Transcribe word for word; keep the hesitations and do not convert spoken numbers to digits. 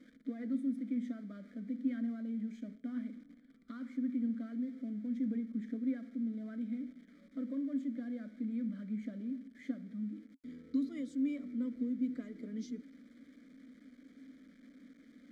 तो आइए दोस्तों इसके साथ बात करते हैं कि आने वाले जो सप्ताह है आप शिव के जुनकाल में कौन कौन सी बड़ी खुशखबरी आपको मिलने वाली है और कौन कौन से कार्य आपके लिए भाग्यशाली साबित होंगे। दोस्तों इसमें अपना कोई भी कार्य करने से